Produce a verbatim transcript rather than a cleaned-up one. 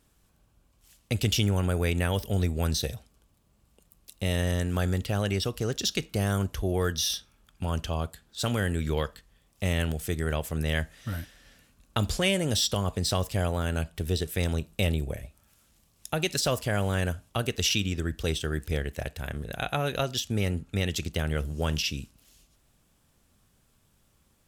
and continue on my way now with only one sale. And my mentality is, okay, let's just get down towards Montauk, somewhere in New York, and we'll figure it out from there. Right. I'm planning a stop in South Carolina to visit family anyway. I'll get to South Carolina. I'll get the sheet either replaced or repaired at that time. I'll, I'll just man, manage to get down here with one sheet.